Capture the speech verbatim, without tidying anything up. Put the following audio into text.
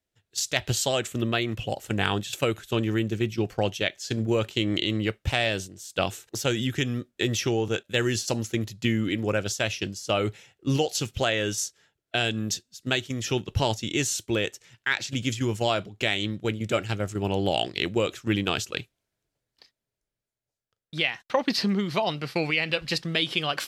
step aside from the main plot for now and just focus on your individual projects and working in your pairs and stuff so that you can ensure that there is something to do in whatever session. So lots of players and making sure that the party is split actually gives you a viable game when you don't have everyone along. It works really nicely. Yeah, probably to move on before we end up just making like